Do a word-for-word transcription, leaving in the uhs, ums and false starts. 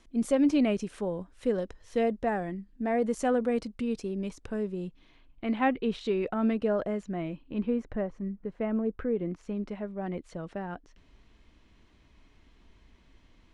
In seventeen eighty-four, Philip, third Baron, married the celebrated beauty Miss Povey, and had issue Armigell Esme, in whose person the family prudence seemed to have run itself out.